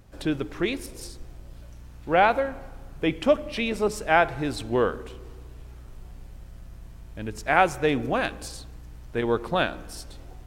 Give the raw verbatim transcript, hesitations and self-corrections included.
to the priests. Rather, they took Jesus at his word. And it's as they went, they were cleansed.